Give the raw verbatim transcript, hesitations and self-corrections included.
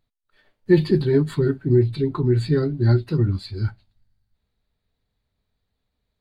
Este tren fue el primer tren comercial de alta velocidad.